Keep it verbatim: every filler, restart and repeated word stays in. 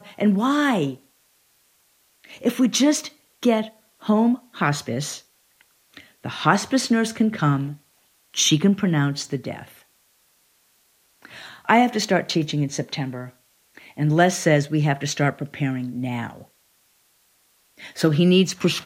and why. If we just get home hospice, the hospice nurse can come, she can pronounce the death. I have to start teaching in September, and Les says we have to start preparing now. So he needs prescription.